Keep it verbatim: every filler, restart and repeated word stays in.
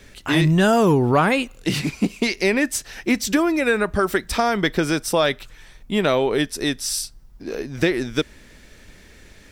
I know, right? And it's it's doing it in a perfect time because it's like, you know, it's it's the the